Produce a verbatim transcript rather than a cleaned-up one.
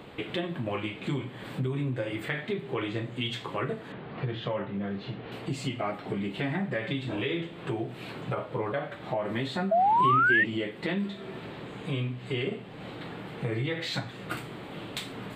reactant molecule during the effective collision is called threshold energy. इसी बात को लिखे हैं, that is led to the product formation in a reactant in a reaction